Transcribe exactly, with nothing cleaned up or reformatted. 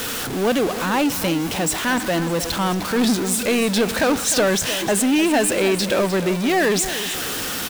What do I think has happened with Tom Cruise's age of co-stars as he has aged over the years?